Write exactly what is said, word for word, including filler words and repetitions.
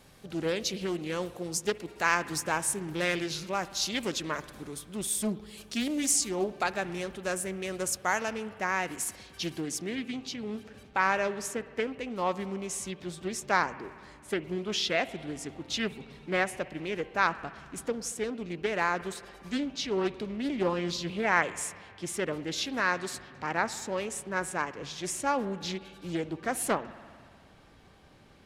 Durante reunião com os deputados da Assembleia Legislativa de Mato Grosso do Sul, que iniciou o pagamento das emendas parlamentares de dois mil e vinte e um para os setenta e nove municípios do estado. Segundo o chefe do Executivo, nesta primeira etapa estão sendo liberados vinte e oito milhões de reais, que serão destinados para ações nas áreas de saúde e educação.